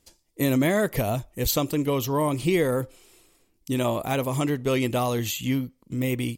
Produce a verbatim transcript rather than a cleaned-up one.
in America, if something goes wrong here, you know, out of one hundred billion dollars, you maybe